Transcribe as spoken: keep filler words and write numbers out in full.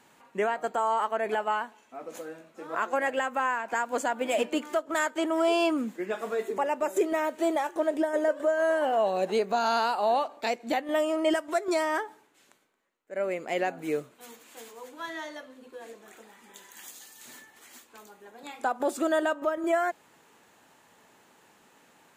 Di ba, totoo? Ako naglaba? Ah, totoo yan. Si ako naglaba. Tapos sabi niya, i-tiktok natin, Wim. Si palabasin natin. Ako naglalaba. O, di ba? O, kahit dyan lang yung nilaban niya. Pero, Wim, I love you. Huwag mo lalaban. Hindi ko lalaban ko na. Ikaw maglaban yan. Tapos ko nalaban yan.